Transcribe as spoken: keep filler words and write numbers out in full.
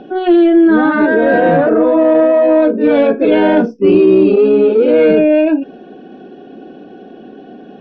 на груди крести.